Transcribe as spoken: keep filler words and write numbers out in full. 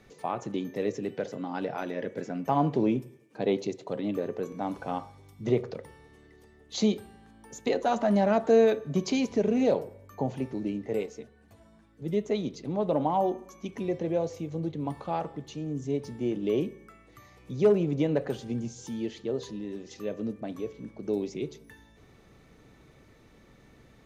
față de interesele personale ale reprezentantului, care aici este Corneliu reprezentant ca director. Și speța asta ne arată de ce este rău conflictul de interese. Vedeți aici, în mod normal, sticlele trebuiau să fie vândute măcar cu cincizeci de lei. El, evident, dacă își vinde și el și le-a vândut mai ieftin, cu douăzeci.